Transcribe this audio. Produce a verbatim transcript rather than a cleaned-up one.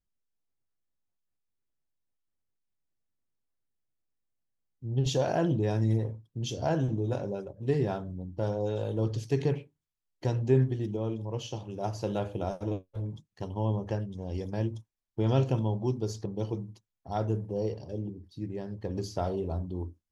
مش اقل يعني، مش اقل، لا لا لا، ليه يا عم انت؟ لو تفتكر كان ديمبلي اللي هو المرشح لأحسن لاعب في العالم، كان هو مكان يامال. ويامال كان موجود بس كان بياخد عدد دقايق أقل بكتير، يعني كان لسه عيل عنده